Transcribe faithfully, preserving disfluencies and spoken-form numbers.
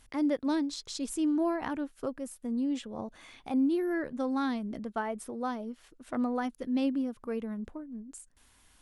And at lunch, she seemed more out of focus than usual, and nearer the line that divides life from a life that may be of greater importance.